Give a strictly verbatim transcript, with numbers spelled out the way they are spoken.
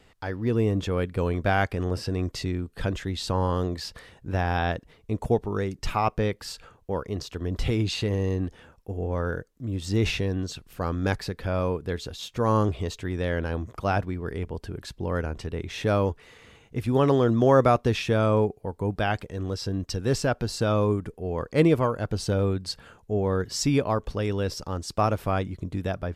I really enjoyed going back and listening to country songs that incorporate topics or instrumentation or musicians from Mexico. There's a strong history there, and I'm glad we were able to explore it on today's show. If you want to learn more about this show or go back and listen to this episode or any of our episodes or see our playlists on Spotify, you can do that by